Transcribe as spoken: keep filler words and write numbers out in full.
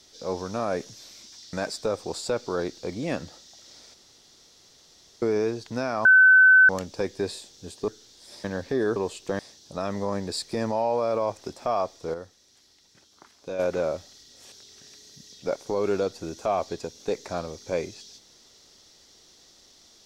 overnight, and that stuff will separate again. Is now I'm going to take this this little strainer here, little strainer, and I'm going to skim all that off the top there. That uh, that floated up to the top. It's a thick kind of a paste.